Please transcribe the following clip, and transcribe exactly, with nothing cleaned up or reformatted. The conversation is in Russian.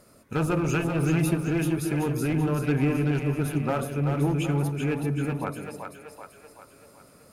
Разоружение зависит прежде всего от взаимного доверия между государствами и общего восприятия безопасности.